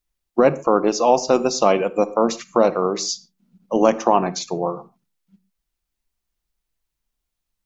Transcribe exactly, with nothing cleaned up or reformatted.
Redford is also the site of the first Fredr's electronics store.